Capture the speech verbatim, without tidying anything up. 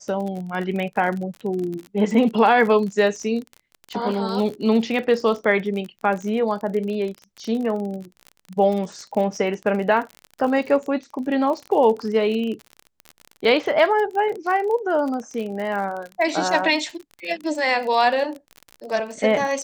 alimentar muito exemplar, vamos dizer assim. Tipo, uhum. não, não, não tinha pessoas perto de mim que faziam academia e que tinham bons conselhos pra me dar. Então meio que eu fui descobrindo aos poucos. E aí, e aí é, vai, vai mudando, assim, né? A, a gente a... aprende com erros, né? Agora, agora você é. tá